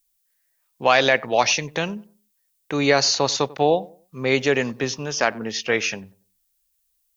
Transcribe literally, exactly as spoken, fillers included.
While at Washington, Tuiasosopo majored in business administration.